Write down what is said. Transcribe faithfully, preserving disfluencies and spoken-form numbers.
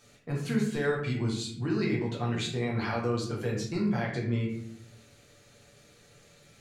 And through therapy was really able to understand how those events impacted me